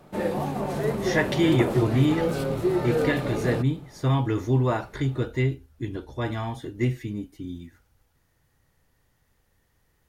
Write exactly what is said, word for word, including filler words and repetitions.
Shaquille O'Neal et quelques amis semblent vouloir tricoter une croyance définitive.